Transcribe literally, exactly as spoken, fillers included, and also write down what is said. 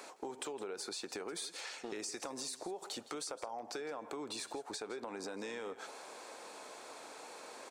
autour de la société russe. Mmh. Et c'est un discours qui peut s'apparenter un peu au discours, vous savez, dans les années... Euh,